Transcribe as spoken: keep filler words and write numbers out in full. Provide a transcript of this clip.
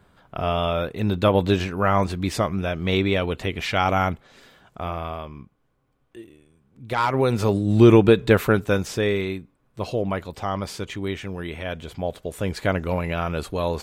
uh, in the double-digit rounds would be something that maybe I would take a shot on. Um, Godwin's a little bit different than, say, the whole Michael Thomas situation where you had just multiple things kind of going on, as well as